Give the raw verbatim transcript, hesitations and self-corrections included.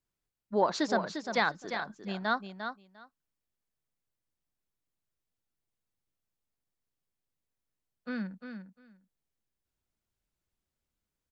我是怎么是这样子的，你呢？你呢？嗯嗯嗯。